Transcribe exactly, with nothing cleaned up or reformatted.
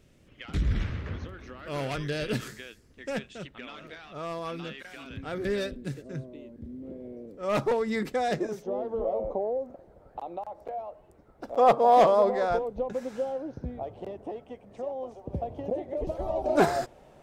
Got it. Is there a driver? Oh, I'm dead. You're good. You're good. Just keep going. Oh, I'm, no, got it. I'm hit. Oh, oh, you guys. Driver out cold. I'm knocked out. Oh, oh, oh God. Jump in the driver's seat. I can't take your controls. I can't take your controls.